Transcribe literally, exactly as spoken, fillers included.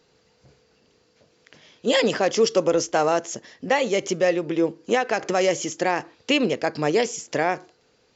Я не хочу, чтобы расставаться. Да, я тебя люблю. Я как твоя сестра. Ты мне как моя сестра.